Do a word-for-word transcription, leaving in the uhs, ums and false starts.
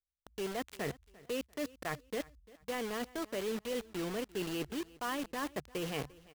के लक्षण पेट्रस फ्रैक्चर या नासोफेरेंजियल ट्यूमर के लिए भी पाए जा सकते हैं।